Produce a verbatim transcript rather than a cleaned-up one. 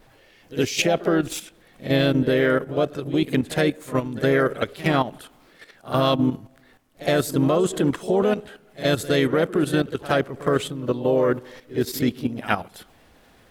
the shepherds and their what the, we can take from their account um, as the most important, as they represent the type of person the Lord is seeking out.